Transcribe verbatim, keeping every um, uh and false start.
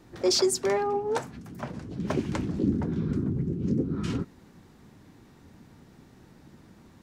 Fish's room.